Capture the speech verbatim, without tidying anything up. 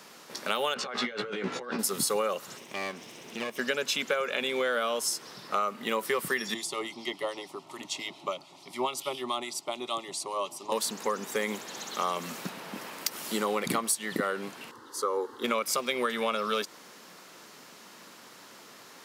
And I want to talk to you guys about the importance of soil. Um, you know, if you're going to cheap out anywhere else, um, you know, feel free to do so. You can get gardening for pretty cheap, but if you want to spend your money, spend it on your soil. It's the most important thing, um, you know, when it comes to your garden. So, you know, it's something where you want to really